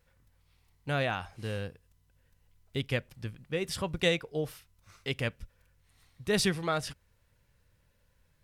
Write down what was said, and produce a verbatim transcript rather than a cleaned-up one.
Nou ja, de, ik heb de wetenschap bekeken of ik heb desinformatie